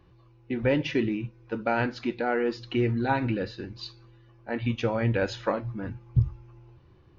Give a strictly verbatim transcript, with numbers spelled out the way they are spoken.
Eventually, the band's guitarist gave Lang lessons, and he joined as frontman.